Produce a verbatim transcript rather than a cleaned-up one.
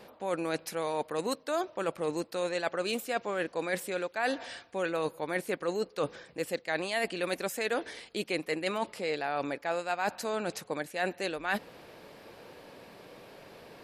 por nuestros productos, por los productos de la provincia, por el comercio local, por los comercios y productos de cercanía, de kilómetro cero, y que entendemos que los mercados de abasto, nuestros comerciantes, lo más